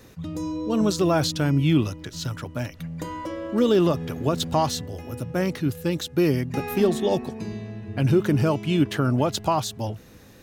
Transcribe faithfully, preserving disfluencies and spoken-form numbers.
When was the last time you looked at Central Bank? Really looked at what's possible with a bank who thinks big but feels local, and who can help you turn what's possible